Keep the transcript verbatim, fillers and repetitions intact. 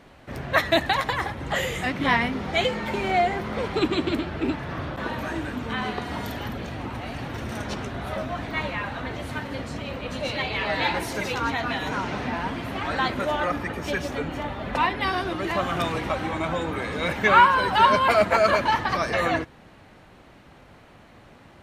Okay. Thank you. Like photographic assistant. I know. Every time I hold it, like you want to hold it. You know? Oh, oh. Like